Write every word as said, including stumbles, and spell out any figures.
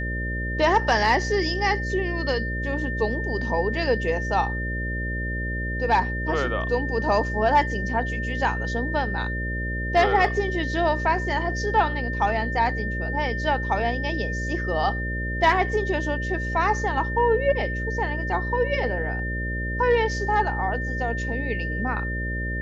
对，他本来是应该进入的就是总捕头这个角色，对吧？他是总捕头，符合他警察局局长的身份嘛。但是他进去之后发现，他知道那个陶阳加进去了，他也知道陶阳应该演西河，但是他进去的时候却发现了皓月，出现了一个叫皓月的人。皓月是他的儿子，叫陈雨林嘛。